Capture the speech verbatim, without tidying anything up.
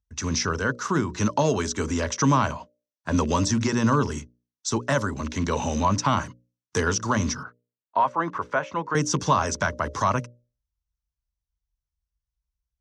to ensure their crew can always go the extra mile, and the ones who get in early so everyone can go home on time. There's Grainger, offering professional-grade supplies backed by product